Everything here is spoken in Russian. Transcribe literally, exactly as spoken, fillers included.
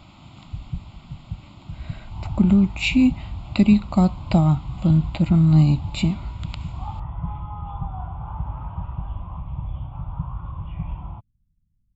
включи три кота в интернете.